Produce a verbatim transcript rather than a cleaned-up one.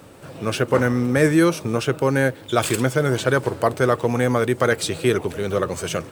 No se ponen medios, no se pone la firmeza necesaria por parte de la Comunidad de Madrid para exigir el cumplimiento de la concesión.